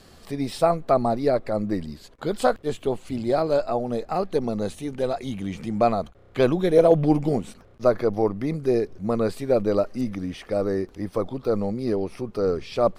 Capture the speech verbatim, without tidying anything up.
Santa Maria Candelis. Cârțag este o filială a unei alte mănăstiri de la Igriș, din Banat. Călugării erau burgunzi. Dacă vorbim de mănăstirea de la Igriș, care e făcută în o mie o sută șapte